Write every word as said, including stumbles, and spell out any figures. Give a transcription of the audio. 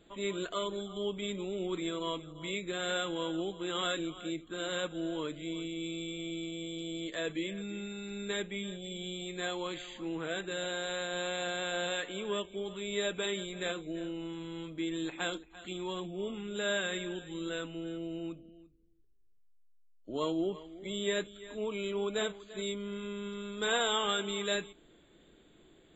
الأرض بنور ربها ووضع الكتاب وجيء بالنبيين والشهداء وقضي بينهم بالحق وهم لا يظلمون ووفيت كل نفس ما عملت